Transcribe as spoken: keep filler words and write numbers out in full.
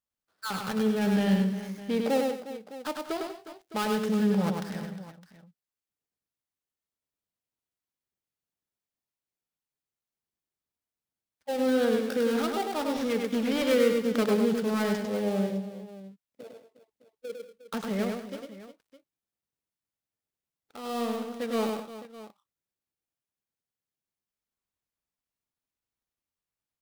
아, 아니면은 미국 팝송 많이 듣는 것 같아요. 저는 그 한국 가수 중에 비비를 진짜 너무 좋아해서 아세요? 혹시? 아, 제가